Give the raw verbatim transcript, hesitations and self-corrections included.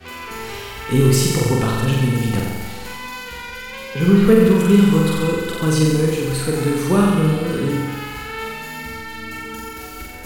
et aussi pour vos partages, bien évidemment. Je vous souhaite d'ouvrir votre troisième œil, je vous souhaite de voir le monde